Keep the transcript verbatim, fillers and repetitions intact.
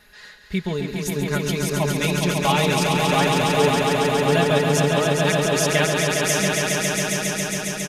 People in Eastern countries have major bias on whatever is a